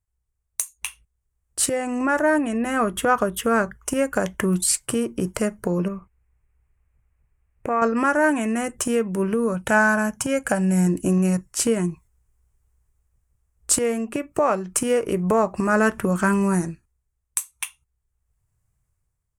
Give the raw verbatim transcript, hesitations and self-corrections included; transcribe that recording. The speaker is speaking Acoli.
Ceng ma rangine ocwak ocwak tye ka tuc ki i te polo. Pol ma rangine tye bulu otara tye ka nen i nget ceng. Ceng ki pol tye i bok ma latyok angwen.